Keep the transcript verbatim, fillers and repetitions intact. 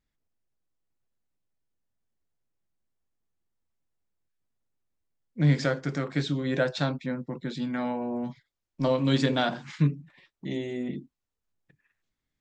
Exacto, tengo que subir a Champion porque si no, no, no hice nada. Y